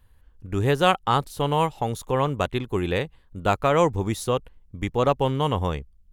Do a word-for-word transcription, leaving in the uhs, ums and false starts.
দুহেজাৰ আঠ চনৰ সংস্কৰণ বাতিল কৰিলে ডাকাৰৰ ভৱিষ্যত বিপদাপন্ন নহয়।